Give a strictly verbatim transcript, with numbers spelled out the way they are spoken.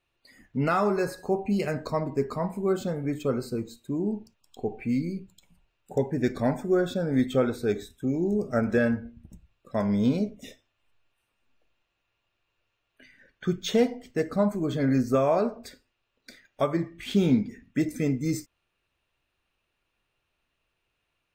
Now let's copy and commit the configuration in virtualytics two. Copy, copy the configuration in virtualytics two and then commit. To check the configuration result, I will ping between these